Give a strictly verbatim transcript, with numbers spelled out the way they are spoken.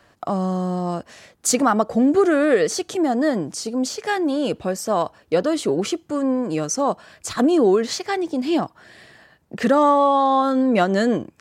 어, 지금 아마 공부를 시키면은 지금 시간이 벌써 여덟 시 오십 분이어서 잠이 올 시간이긴 해요. 그러면은